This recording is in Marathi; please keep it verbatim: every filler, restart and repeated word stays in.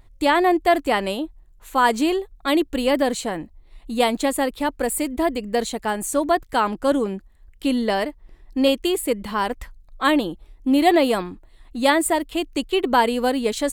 त्यानंतर त्याने फाजील आणि प्रियदर्शन यांच्यासारख्या प्रसिद्ध दिग्दर्शकांसोबत काम करून किल्लर, नेती सिद्धार्थ आणि निरनयम यांसारखे तिकीट बारीवर यशस्वी